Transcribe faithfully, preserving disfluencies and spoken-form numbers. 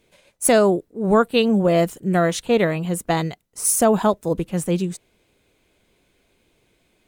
So working with Nourish Catering has been so helpful because they do